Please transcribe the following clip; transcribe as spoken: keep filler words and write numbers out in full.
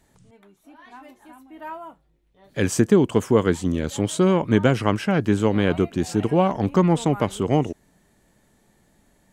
Elle s'était autrefois résignée à son sort, mais Bajram Shah a désormais adopté ses droits en commençant par se rendre